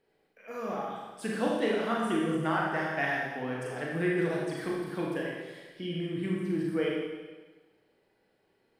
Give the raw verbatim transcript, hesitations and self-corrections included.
Ugh. Chakotay, honestly, was not that bad, boys. I really, really liked Chakotay. He knew he was, he was great.